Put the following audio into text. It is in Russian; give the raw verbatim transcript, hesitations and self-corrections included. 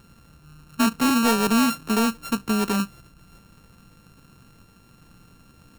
а ты говоришь плюс четыре